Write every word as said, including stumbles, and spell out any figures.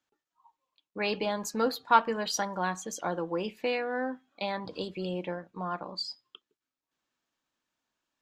Ray-Ban's most popular sunglasses are the Wayfarer and Aviator models.